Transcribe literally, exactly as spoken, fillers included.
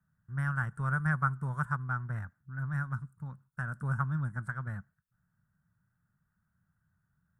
แมวหลายตัวแล้วแมวบางตัวก็ทำบางแบบแล้วแมวบางตัวแต่ละตัวทำไม่เหมือนกันสักแบบ